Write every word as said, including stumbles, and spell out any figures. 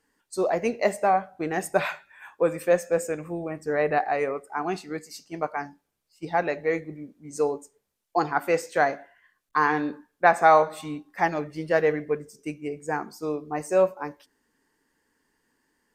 So I think Esther, Queen Esther, was the first person who went to write that I E L T S. And when she wrote it, she came back and she had like very good results on her first try. And that's how she kind of gingered everybody to take the exam. So myself and